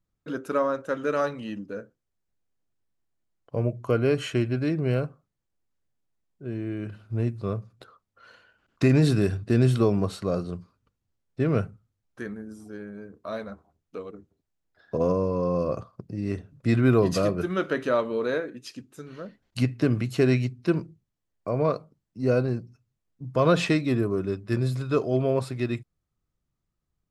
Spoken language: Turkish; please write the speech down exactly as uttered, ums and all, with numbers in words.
ile Traventerleri hangi ilde? Pamukkale şeyde değil mi ya? Ee, neydi lan? Denizli. Denizli olması lazım. Değil mi? Denizli. Aynen. Doğru. Oo, iyi. Bir bir oldu Hiç abi. gittin mi peki abi oraya? Hiç gittin mi? Gittim bir kere gittim ama yani bana şey geliyor böyle Denizli'de olmaması